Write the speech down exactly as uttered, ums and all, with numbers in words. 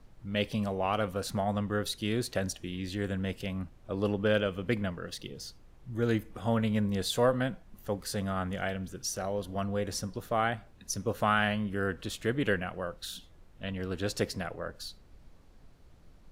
making a lot of a small number of S K Us tends to be easier than making a little bit of a big number of S K Us. Really honing in the assortment, focusing on the items that sell is one way to simplify. It's simplifying your distributor networks and your logistics networks.